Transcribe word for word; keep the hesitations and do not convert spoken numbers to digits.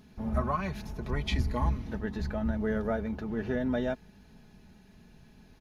arrived. The bridge is gone. The bridge is gone and we're arriving to, we're here in Miami.